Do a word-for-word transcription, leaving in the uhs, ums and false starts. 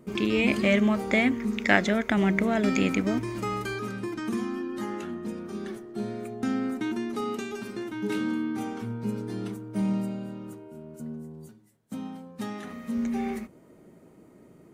দিয়ে এর মধ্যে গাজর টমেটো আলু দিয়ে দিব।